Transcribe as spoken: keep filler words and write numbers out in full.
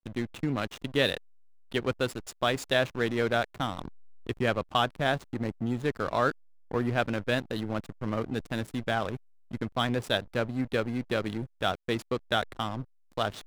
to do too much to get it. Get with us at spice dash radio dot com. If you have a podcast, you make music or art, or you have an event that you want to promote in the Tennessee Valley, you can find us at w w w dot facebook dot com slash